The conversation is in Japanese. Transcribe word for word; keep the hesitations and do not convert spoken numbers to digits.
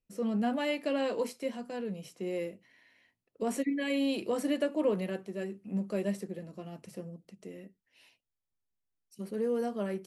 その名前から押して測るにして、忘れない、忘れた頃を狙ってだ、もう一回出してくれるのかなって思ってて。そう、それをだから一